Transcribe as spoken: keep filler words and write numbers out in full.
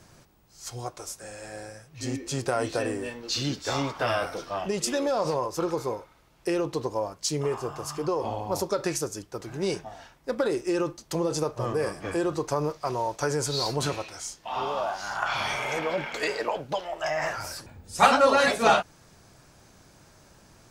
すごかったですね。ジーターいたり、ジーターとかでいちねんめはそのそれこそ A ロットとかはチームメイトだったんですけど、まあそこからテキサス行った時にやっぱり A ロット友達だったんで A ロットとあの対戦するのは面白かったです。ああ A ロット A ロットもね。サンドナイツは